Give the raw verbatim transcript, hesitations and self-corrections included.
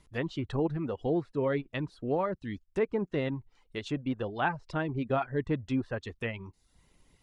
Then she told him the whole story and swore through thick and thin it should be the last time he got her to do such a thing.